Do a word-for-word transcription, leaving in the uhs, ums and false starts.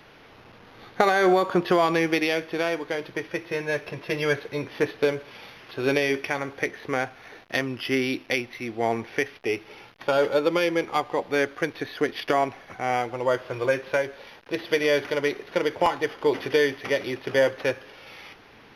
Hello, welcome to our new video. Today we're going to be fitting the continuous ink system to the new Canon Pixma M G eighty-one fifty. So at the moment I've got the printer switched on. uh, I'm going to open the lid. So this video is going to be it's going to be quite difficult to do to get you to be able to